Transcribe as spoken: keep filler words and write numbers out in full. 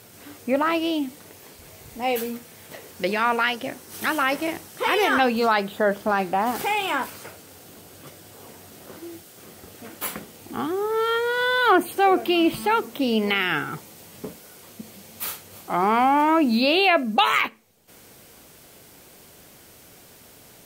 You like it? Maybe. Do y'all like it? I like it. Pants. I didn't know you like shirts like that. Pants. Oh, silky, silky now. Oh, yeah, boy.